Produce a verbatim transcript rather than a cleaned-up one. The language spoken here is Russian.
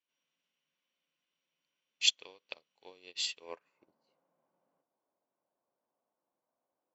что такое серфить